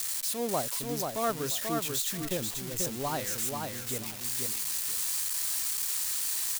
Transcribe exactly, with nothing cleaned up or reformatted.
So like, so these like, barbarous creatures treat him, who is a liar, a liar, beginning, beginning.